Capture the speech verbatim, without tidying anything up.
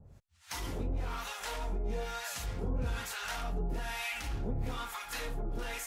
We got the whole world, who learns to love the pain. We come from different places.